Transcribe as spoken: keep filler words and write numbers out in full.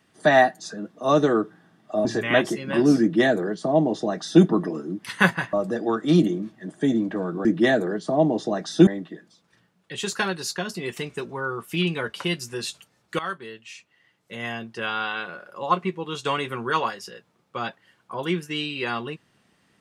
fats and other uh, that make it glue together. It's almost like super glue uh, that we're eating and feeding to our together. It's almost like super grandkids. It's just kind of disgusting to think that we're feeding our kids this garbage, and uh, a lot of people just don't even realize it. But I'll leave the uh, link.